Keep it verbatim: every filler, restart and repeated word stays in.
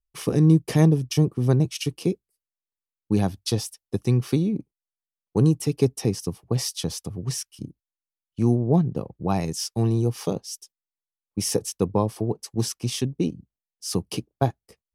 For a new kind of drink with an extra kick, we have just the thing for you. When you take a taste of Westchester whiskey, you'll wonder why it's only your first. We set the bar for what whiskey should be, so kick back,